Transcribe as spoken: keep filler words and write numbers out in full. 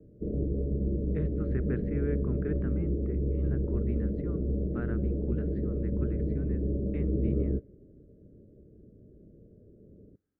Esto se percibe concretamente en la coordinación para vinculación de colecciones en línea.